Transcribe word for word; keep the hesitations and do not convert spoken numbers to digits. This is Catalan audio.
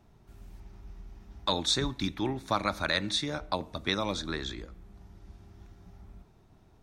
El seu títol fa referència al paper de l'Església.